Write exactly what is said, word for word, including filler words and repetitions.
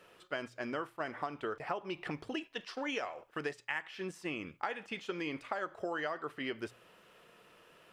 Spence and their friend Hunter to help me complete the trio for this action scene. I had to teach them the entire choreography of this